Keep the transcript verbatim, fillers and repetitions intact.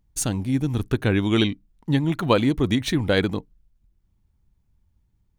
സംഗീത നൃത്ത കഴിവുകളിൽ ഞങ്ങൾക്ക് വലിയ പ്രതീക്ഷയുണ്ടായിരുന്നു.